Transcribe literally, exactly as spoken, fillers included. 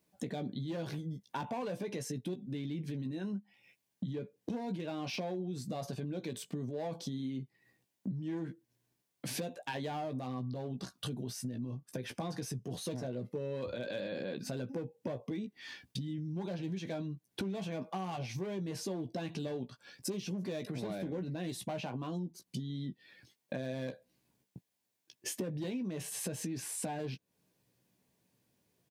T'es comme, il y a, à part le fait que c'est toutes des leads féminines, il n'y a pas grand-chose dans ce film-là que tu peux voir qui est mieux fait ailleurs dans d'autres trucs au cinéma. Fait que je pense que c'est pour ça que ça l'a pas euh, ça l'a pas popé. Puis moi, quand je l'ai vu, j'ai comme tout le long, j'étais comme ah, je veux aimer ça autant que l'autre. Tu sais, je trouve que Kristen ouais. Stewart dedans est super charmante. Puis euh, c'était bien, mais ça c'est ça